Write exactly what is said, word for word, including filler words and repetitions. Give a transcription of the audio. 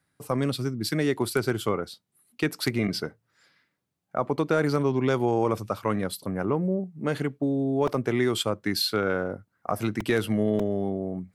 θα μείνω σε αυτή την πισίνα για είκοσι τέσσερις ώρες. Και έτσι ξεκίνησε. Από τότε άρχισα να το δουλεύω όλα αυτά τα χρόνια στο μυαλό μου, μέχρι που όταν τελείωσα τις ε, αθλητικές μου